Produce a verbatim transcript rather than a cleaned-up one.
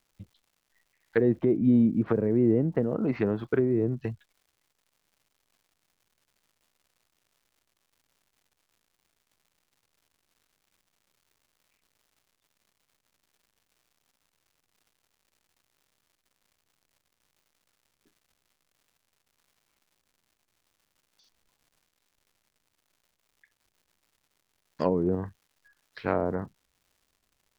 Pero es que, y, y fue re evidente, ¿no? Lo hicieron súper evidente. Obvio, claro.